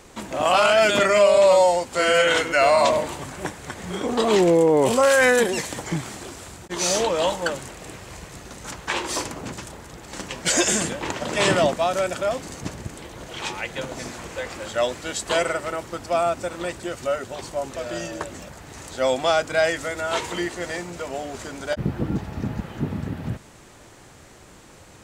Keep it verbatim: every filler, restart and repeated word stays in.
Uit Rotterdam. Oh. Nee. Ik ben mooi, hoor. Dat ken je wel, Boudewijn de Groot? Ja, ik heb het in de tekst. Zo te sterven op het water met je vleugels van papier. Zomaar drijven naar vliegen in de wolken.